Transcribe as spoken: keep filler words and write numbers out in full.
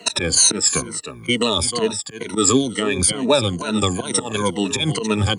Test system. He blasted. It was all going so well, and when the Right Honourable Gentleman had